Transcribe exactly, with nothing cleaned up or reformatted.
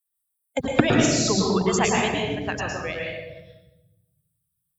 The bread is so good. It's like really fantastic bread.